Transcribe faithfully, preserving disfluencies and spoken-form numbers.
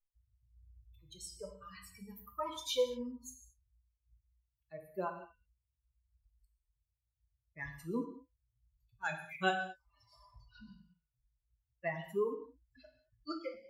I just don't ask enough questions. I've got bathroom. I've got bathroom. Look at